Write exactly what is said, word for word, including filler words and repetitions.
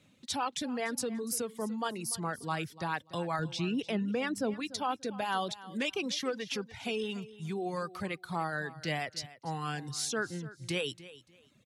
Talk to Mansa Musa from money smart life dot org. And Mansa, we talked about making sure that you're paying your credit card debt on certain date.